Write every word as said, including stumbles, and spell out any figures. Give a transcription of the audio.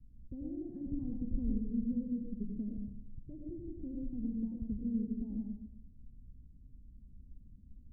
Diana untied the pony and drove it to the cliff, just as the first heavy drops of rain fell.